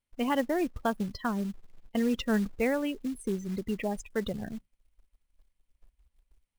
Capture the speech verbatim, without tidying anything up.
They had a very pleasant time, and returned barely in season to be dressed for dinner.